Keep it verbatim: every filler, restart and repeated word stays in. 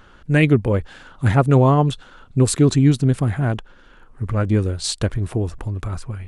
"Nay, good boy, I have no arms, nor skill to use them if I had," replied the other, stepping forth upon the pathway.